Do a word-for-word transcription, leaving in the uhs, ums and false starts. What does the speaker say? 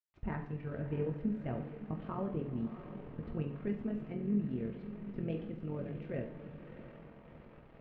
Passenger avails himself of holiday week between Christmas and New Year's to make his northern trip.